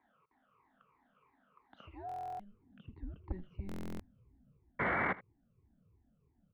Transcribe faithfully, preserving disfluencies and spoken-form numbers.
четвертая серия.